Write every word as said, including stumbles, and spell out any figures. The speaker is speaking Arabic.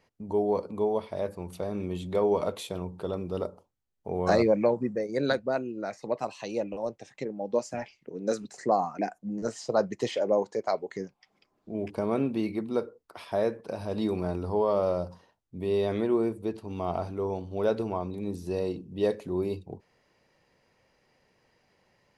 جوه جوه حياتهم، فاهم؟ مش جو اكشن والكلام ده، لا. هو ايوه، اللي هو بيبين لك بقى العصابات على الحقيقه، اللي هو انت فاكر الموضوع سهل والناس بتطلع، لا الناس طلعت بتشقى بقى وتتعب وكده. وكمان بيجيب لك حياة اهاليهم، يعني اللي هو بيعملوا ايه في بيتهم مع اهلهم، ولادهم عاملين ازاي، بياكلوا ايه.